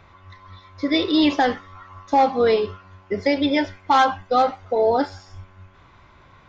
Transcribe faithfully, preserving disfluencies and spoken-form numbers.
To the east of Torbury is the Phoenix Park Golf Course.